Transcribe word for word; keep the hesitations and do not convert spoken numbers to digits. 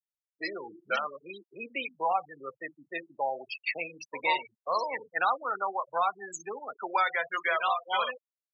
Fields. He, he beat Brogdon to a fifty-fifty ball, which changed the game. Oh. And, and I want to know what Brogdon is doing. Kawhi got your guy locked up.